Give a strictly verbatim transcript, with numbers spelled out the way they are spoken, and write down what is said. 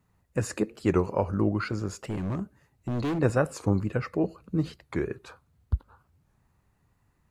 Es gibt jedoch auch logische Systeme, in denen der Satz vom Widerspruch nicht gilt.